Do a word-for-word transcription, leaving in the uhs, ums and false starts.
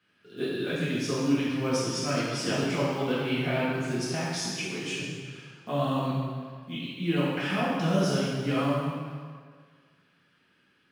Uh, I think it's alluding to Wesley Snipes and Yeah. the trouble that he had with his tax situation. Um, y you know, how does a young